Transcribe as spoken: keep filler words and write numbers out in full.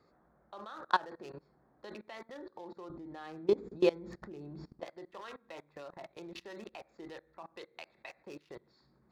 Among other things, the defendants also deny Miz Yen's claims that the joint venture had initially exceeded profit expectations.